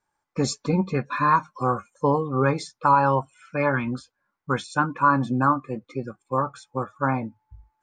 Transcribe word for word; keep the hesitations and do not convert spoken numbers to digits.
Distinctive half or full race-style fairings were sometimes mounted to the forks or frame.